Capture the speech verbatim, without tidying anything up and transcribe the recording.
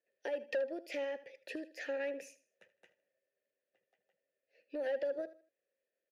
I double tap two times. No, I double